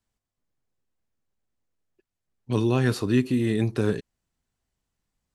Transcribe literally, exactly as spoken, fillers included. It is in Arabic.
والله يا صديقي انت